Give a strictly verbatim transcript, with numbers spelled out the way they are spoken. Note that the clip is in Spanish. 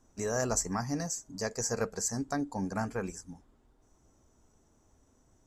calidad de las imágenes ya que se representan con gran realismo.